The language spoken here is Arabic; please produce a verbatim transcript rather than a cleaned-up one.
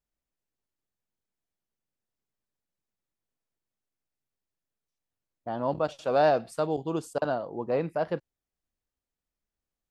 يعني هم الشباب سابوا طول السنه وجايين في اخر.